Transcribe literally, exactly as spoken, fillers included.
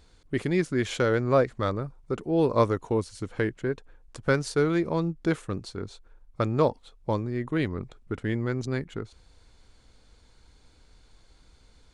We can easily show in like manner that all other causes of hatred depend solely on differences, and not on the agreement between men's natures.